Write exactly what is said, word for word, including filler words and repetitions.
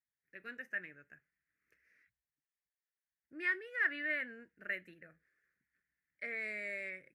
Te cuento esta anécdota. Mi amiga vive en Retiro. Eh,